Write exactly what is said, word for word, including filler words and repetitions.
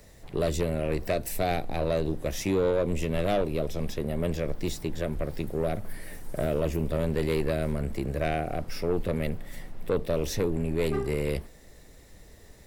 la Generalitat fa a l'educació en general i als ensenyaments artístics en particular, eh, l'Ajuntament de Lleida mantindrà absolutament tot el seu nivell de